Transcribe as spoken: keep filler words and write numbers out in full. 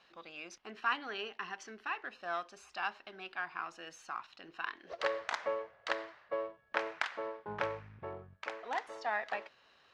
to use. And finally, I have some fiberfill to stuff and make our houses soft and fun. Let's start by